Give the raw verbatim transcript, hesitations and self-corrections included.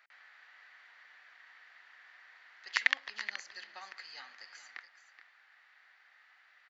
Почему именно Сбербанк и Яндекс?